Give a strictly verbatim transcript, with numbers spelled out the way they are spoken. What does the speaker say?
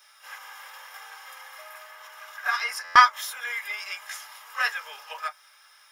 That is absolutely incredible.